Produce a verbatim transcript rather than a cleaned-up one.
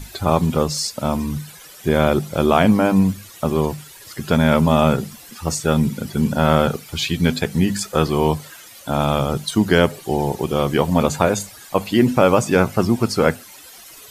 haben, dass ähm, der Lineman, also es gibt dann ja immer fast ja den, äh, verschiedene Techniques, also äh, Two-Gap o- oder wie auch immer das heißt. Auf jeden Fall, was ich versuche zu er-